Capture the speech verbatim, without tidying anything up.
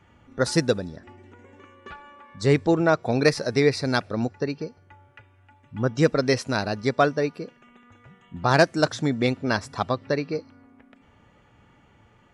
પ્રસિદ્ધ બન્યા. જયપુરના કોંગ્રેસ અધિવેશનના પ્રમુખ તરીકે, મધ્યપ્રદેશના રાજ્યપાલ તરીકે, ભારત લક્ષ્મી બેંકના સ્થાપક તરીકે,